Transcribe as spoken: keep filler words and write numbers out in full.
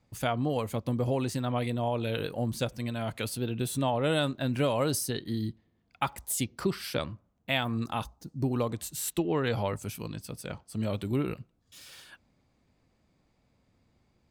fem år för att de behåller sina marginaler, omsättningen ökar och så vidare. Det är snarare en, en rörelse i aktiekursen än att bolagets story har försvunnit så att säga, som gör att du går ur den.